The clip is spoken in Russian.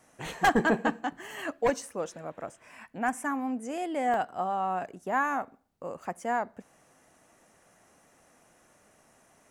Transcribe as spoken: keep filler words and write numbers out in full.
Очень сложный вопрос. На самом деле, я, хотя